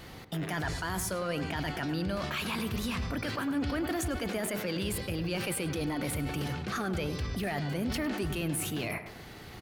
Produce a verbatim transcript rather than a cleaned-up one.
En cada paso, en cada camino, hay alegría, porque cuando encuentras lo que te hace feliz, el viaje se llena de sentido. Hyundai, your adventure begins here.